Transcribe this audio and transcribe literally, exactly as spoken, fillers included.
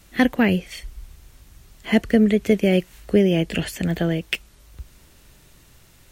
Ar gwaith, heb gymryd dyddiau gwyliau dros y Nadolig.